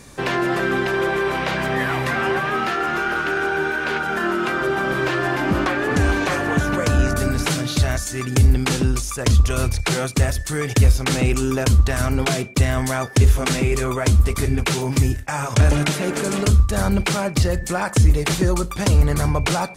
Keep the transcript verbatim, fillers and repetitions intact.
City in the middle of sex, drugs, girls, that's pretty. Guess I made a left down the right down route. If I made it right, they couldn't have pulled me out. Better take a look down the project block. See, they filled with pain, and I'm a block